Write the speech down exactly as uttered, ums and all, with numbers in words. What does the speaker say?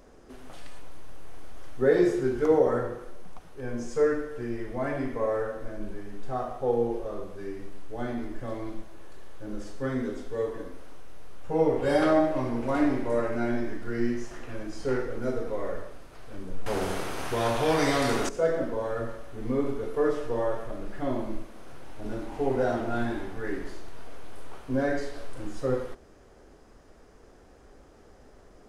Raise the door, insert the winding bar and the top hole of the winding cone and the spring that's broken. Pull down on the winding bar at ninety degrees and insert another bar in the hole. While holding on to the second bar, remove the first bar from the cone and then pull down ninety degrees. Next, insert